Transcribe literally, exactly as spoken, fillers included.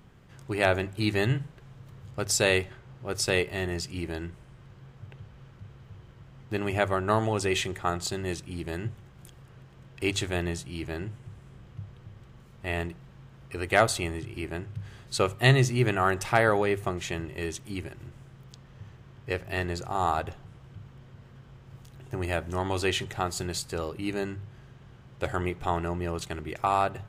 We have an even. Let's say, let's say n is even. Then we have our normalization constant is even. H of n is even. And the Gaussian is even. So if n is even, our entire wave function is even. If n is odd, then we have normalization constant is still even. The Hermite polynomial is going to be odd.